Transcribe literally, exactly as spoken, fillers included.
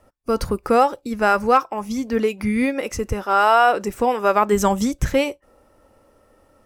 votre corps, il va avoir envie de légumes, et cetera. Des fois, on va avoir des envies très